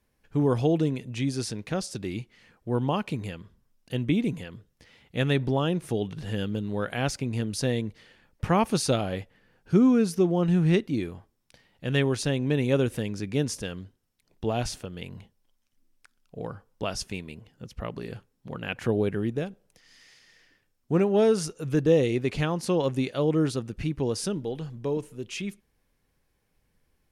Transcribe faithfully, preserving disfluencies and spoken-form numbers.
who were holding Jesus in custody were mocking him and beating him, and they blindfolded him and were asking him, saying, "Prophesy, who is the one who hit you?" And they were saying many other things against him, blaspheming, or blaspheming. That's probably a more natural way to read that. When it was the day, the council of the elders of the people assembled, both the chief